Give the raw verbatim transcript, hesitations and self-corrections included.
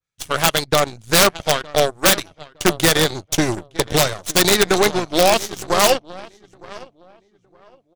for having done their part already to get into the playoffs. They need a New England loss as well.